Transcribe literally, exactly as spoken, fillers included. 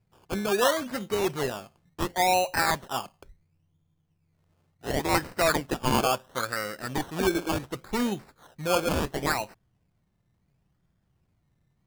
In the words of Gabriel, it all adds up. It is starting to add up for her, and this really is the proof more than anything else.